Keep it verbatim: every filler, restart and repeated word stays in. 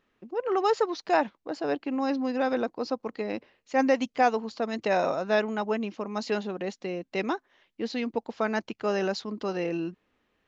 Bueno, lo vas a buscar, vas a ver que no es muy grave la cosa porque se han dedicado justamente a, a dar una buena información sobre este tema. Yo soy un poco fanático del asunto del